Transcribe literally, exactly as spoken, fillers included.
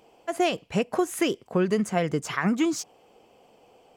생 백호씨, 골든차일드 장준씨